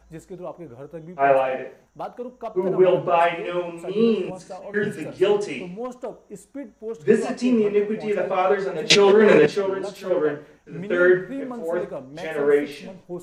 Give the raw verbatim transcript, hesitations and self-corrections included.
जिसके थ्रू आपके घर तक भी बात करूं कब तक will by no means hear the guilty. Most of speed post visiting the iniquity of the fathers on the children and the children's children to the third and fourth generation.